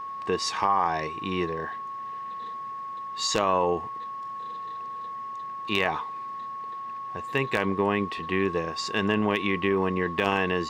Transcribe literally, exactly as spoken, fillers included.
this high either. So yeah, I think I'm going to do this. And then what you do when you're done is